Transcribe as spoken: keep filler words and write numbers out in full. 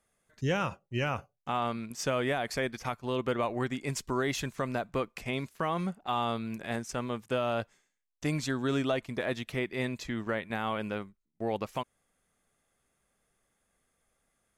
Yeah, yeah. Um, so yeah, excited to talk a little bit about where the inspiration from that book came from, um, and some of the things you're really liking to educate into right now in the world of fun.